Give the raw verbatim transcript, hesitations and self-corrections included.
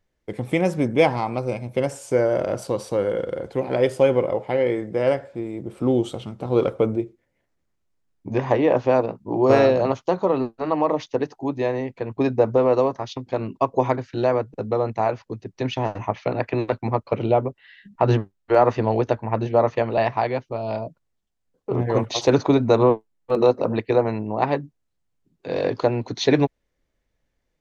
كان في ناس بتبيعها عامة، يعني كان في ناس آه، ص... ص... تروح لأي سايبر أو حاجة يديها لك بفلوس عشان تاخد الأكواد دي. دي حقيقة فعلا. ف وانا افتكر ان انا مرة اشتريت كود، يعني كان كود الدبابة دوت عشان كان اقوى حاجة في اللعبة الدبابة. انت عارف كنت بتمشي حرفيا اكنك مهكر اللعبة، محدش بيعرف يموتك ومحدش بيعرف يعمل اي حاجة. أيوه فكنت حصل. اشتريت كود الدبابة دوت قبل كده من واحد. آه، كان كنت شاريه